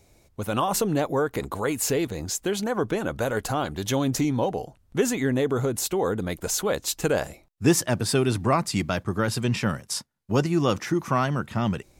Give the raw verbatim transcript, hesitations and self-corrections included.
With an awesome network and great savings, there's never been a better time to join T-Mobile. Visit your neighborhood store to make the switch today. This episode is brought to you by Progressive Insurance. Whether you love true crime or comedy,